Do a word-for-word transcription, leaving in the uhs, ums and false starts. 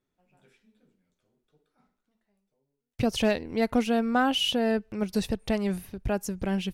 Definitywnie, to, to tak. Okay. Piotrze, jako że masz, masz doświadczenie w pracy w branży